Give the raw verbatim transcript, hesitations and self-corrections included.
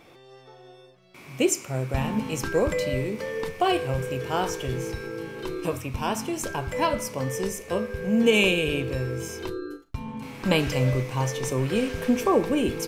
This program is brought to you by Healthy Pastures. Healthy Pastures are proud sponsors of Neighbours. Maintain good pastures all year, control weeds,